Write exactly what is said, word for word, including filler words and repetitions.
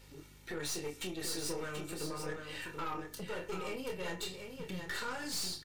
parasitic fetuses alone for the moment. Um, but in any event, because